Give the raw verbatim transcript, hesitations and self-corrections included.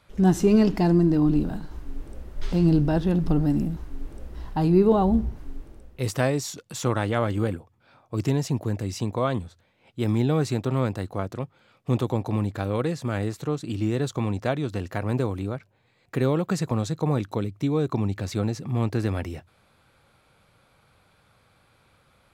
Nací en el Carmen de Bolívar, en el barrio El Porvenir. Ahí vivo aún. Esta es Soraya Bayuelo. Hoy tiene cincuenta y cinco años y en mil novecientos noventa y cuatro, junto con comunicadores, maestros y líderes comunitarios del Carmen de Bolívar, creó lo que se conoce como el Colectivo de Comunicaciones Montes de María.